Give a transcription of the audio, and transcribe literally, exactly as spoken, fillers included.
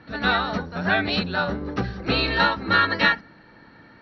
For no, for her meatloaf, meatloaf mama got